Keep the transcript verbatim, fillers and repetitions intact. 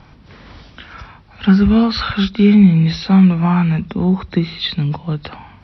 развал схождения ниссан ванет двухтысячный год